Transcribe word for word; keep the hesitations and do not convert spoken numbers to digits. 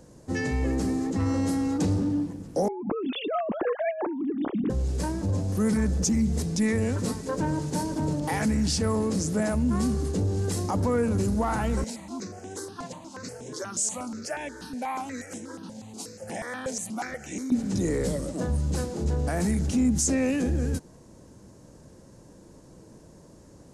Pretty teeth, dear, and he shows them a pearly white, just a jackknife has back heat, dear, and he keeps it